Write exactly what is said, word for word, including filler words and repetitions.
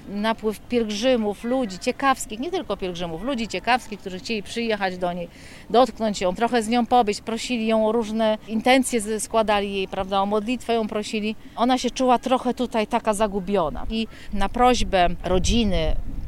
napływ pielgrzymów, ludzi ciekawskich, nie tylko pielgrzymów, ludzi ciekawskich, którzy chcieli przyjechać do niej, dotknąć ją, trochę z nią pobyć, prosili ją o różne intencje, składali jej, prawda, o modlitwę ją prosili. Ona się czuła trochę tutaj taka zagubiona i na prośbę rodziny